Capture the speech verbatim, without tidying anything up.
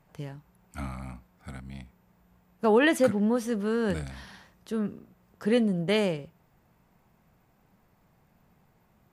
돼요. 아, 사람이. 그러니까 원래 제 그, 본 모습은 네. 좀 그랬는데